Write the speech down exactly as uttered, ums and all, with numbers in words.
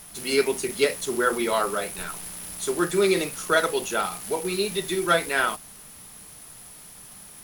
to be able to get to where we are right now. So we're doing an incredible job. What we need to do right now